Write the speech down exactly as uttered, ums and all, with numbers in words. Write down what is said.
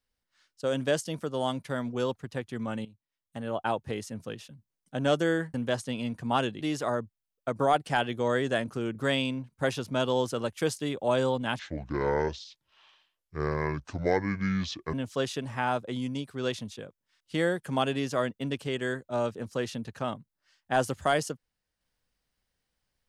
So investing for the long term will protect your money and it'll outpace inflation. Another, investing in commodities. These are a broad category that include grain, precious metals, electricity, oil, natural gas, and commodities and inflation have a unique relationship. Here, commodities are an indicator of inflation to come. As the price of